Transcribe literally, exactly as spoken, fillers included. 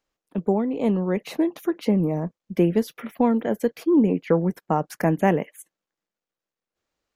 Born in Richmond, Virginia, Davis performed as a teenager with Bobs Gonzales.